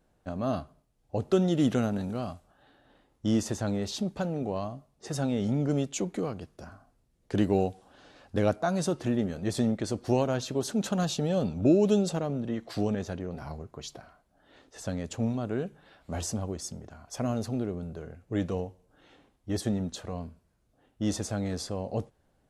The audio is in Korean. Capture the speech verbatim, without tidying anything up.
아마 어떤 일이 일어나는가? 이 세상의 심판과 세상의 임금이 쫓겨가겠다. 그리고 내가 땅에서 들리면, 예수님께서 부활하시고 승천하시면 모든 사람들이 구원의 자리로 나아올 것이다. 세상의 종말을 말씀하고 있습니다. 사랑하는 성도 여러분들, 우리도 예수님처럼 이 세상에서